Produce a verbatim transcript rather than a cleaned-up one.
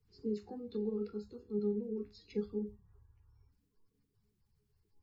Снять комнату, город Ростов-на-Дону, улица Чехова.